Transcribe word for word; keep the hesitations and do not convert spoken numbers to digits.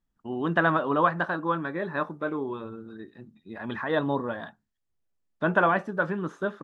وانت لما ولو واحد دخل جوه المجال هياخد باله آه، يعني من الحقيقه المره يعني. فانت لو عايز تبدا فيه من الصفر